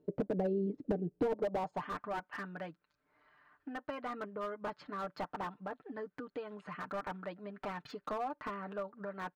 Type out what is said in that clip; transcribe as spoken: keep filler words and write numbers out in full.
ធិបតីបន្ទាប់របស់សហរដ្ឋអាមេរិកនៅពេលដែលមណ្ឌលបោះឆ្នោតចាប់ផ្ដើមបិទនៅទូទាំងសហរដ្ឋអាមេរិកមានការព្យាករណ៍ថាលោក Donald